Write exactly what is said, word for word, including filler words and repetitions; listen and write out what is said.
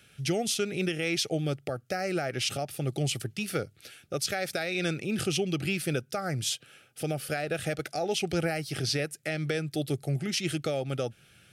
Johnson in de race om het partijleiderschap van de conservatieven. Dat schrijft hij in een ingezonden brief in de Times. Vanaf vrijdag heb ik alles op een rijtje gezet en ben tot de conclusie gekomen dat